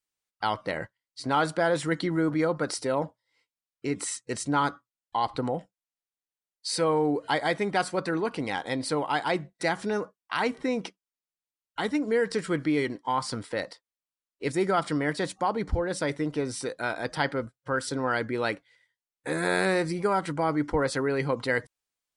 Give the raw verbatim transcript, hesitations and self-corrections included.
out there. It's not as bad as Ricky Rubio, but still, it's it's not optimal. So I, I think that's what they're looking at. And so I, I definitely, I think, I think Mirotic would be an awesome fit. If they go after Mirotic, Bobby Portis, I think is a, a type of person where I'd be like, uh, if you go after Bobby Portis, I really hope Derek